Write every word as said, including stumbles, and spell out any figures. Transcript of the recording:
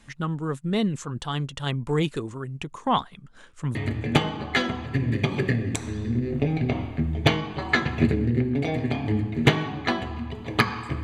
number of men from time to time break over into crime. From